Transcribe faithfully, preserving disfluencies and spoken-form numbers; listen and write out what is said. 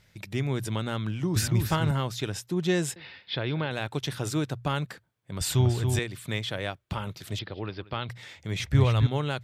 הקדימו את זמנם לוס מפאנהאוס של הסטוג'ז, שהיו מהלהקות שחזו את הפאנק, הם עשו את זה לפני שהיה פאנק, לפני שקראו לזה פאנק, הם השפיעו על המון להקות.